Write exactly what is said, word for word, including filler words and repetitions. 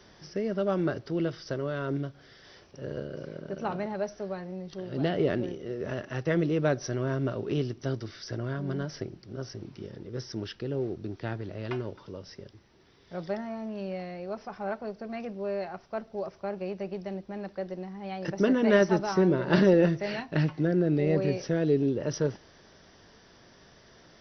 بس هي طبعا مقتوله في ثانويه عامه. تطلع منها بس وبعدين نشوف. لا يعني هتعمل ايه بعد ثانويه عامه او ايه اللي بتاخده في ثانويه عامه؟ ناثينج ناثينج يعني، بس مشكله وبنكعبل عيالنا وخلاص يعني. ربنا يعني يوفق حضراتكم يا دكتور ماجد، وافكاركم افكار جيده جدا، نتمنى بجد انها يعني بس اتمنى انها تتسمع اتمنى ان هي و... تتسمع. للاسف